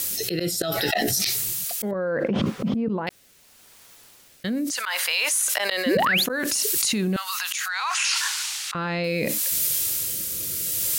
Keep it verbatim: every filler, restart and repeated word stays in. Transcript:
it is self-defense. Or he, he lied to my face, and in an effort to know the truth, I